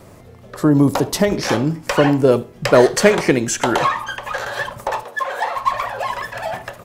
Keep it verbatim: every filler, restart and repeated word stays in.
to remove the tension from the belt tensioning screw.